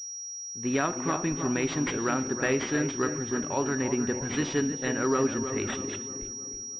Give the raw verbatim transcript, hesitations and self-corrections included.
The outcropping formations around the basins represent alternating deposition and erosion phases.